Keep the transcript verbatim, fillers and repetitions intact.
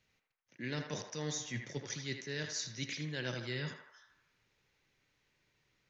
L'importance du propriétaire se décline à l'arrière.